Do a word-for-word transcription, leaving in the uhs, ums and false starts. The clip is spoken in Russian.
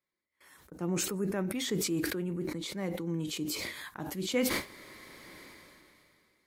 Потому что вы там пишете, и кто-нибудь начинает умничать, отвечать